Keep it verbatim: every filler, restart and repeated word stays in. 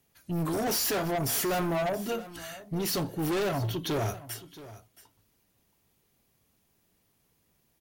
Une grosse servante flamande mit son couvert en toute hâte.